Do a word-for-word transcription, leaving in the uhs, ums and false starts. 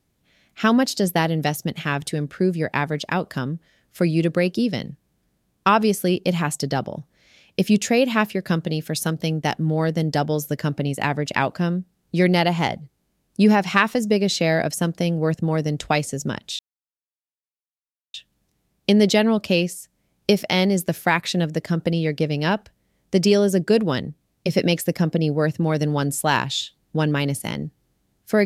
How much does that investment have to improve your average outcome for you to break even? Obviously, it has to double. If you trade half your company for something that more than doubles the company's average outcome, you're net ahead. You have half as big a share of something worth more than twice as much. In the general case, if N is the fraction of the company you're giving up, the deal is a good one if it makes the company worth more than one slash one minus N.